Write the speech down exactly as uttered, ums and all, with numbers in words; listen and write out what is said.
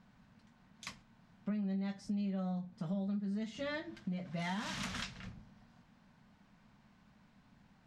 Bring the next needle to hold in position, knit back.